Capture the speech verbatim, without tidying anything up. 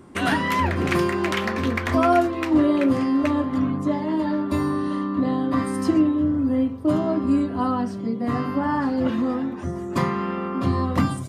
Before you went and let me down, now it's too late for you. Oh, I speak that right, huh?